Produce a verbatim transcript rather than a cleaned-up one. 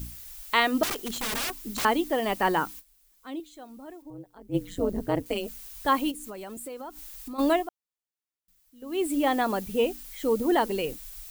Amber इशारा जारी करण्यात आला आणि शंभरहून अधिक शोधकर्ते, काही स्वयंसेवक मंगळवार लुइझियानामध्ये शोधू लागले.